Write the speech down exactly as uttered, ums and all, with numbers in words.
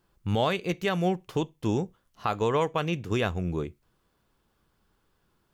মই এতিয়া মোৰ ঠোঁটটো সাগৰৰ পানীত ধুই আহোঁঙগৈ